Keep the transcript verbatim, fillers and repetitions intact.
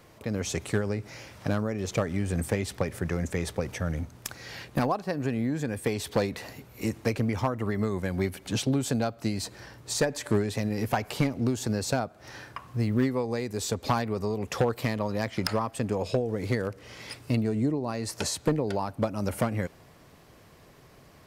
in there securely, and I'm ready to start using faceplate for doing faceplate turning. Now a lot of times when you're using a faceplate, it, they can be hard to remove, and we've just loosened up these set screws, and if I can't loosen this up, the Revo lathe is supplied with a little torque handle, and it actually drops into a hole right here, and you'll utilize the spindle lock button on the front here.